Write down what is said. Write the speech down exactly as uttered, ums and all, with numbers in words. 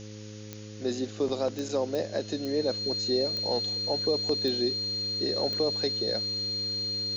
Mais il faudra désormais atténuer la frontière entre emploi protégé et emploi précaire.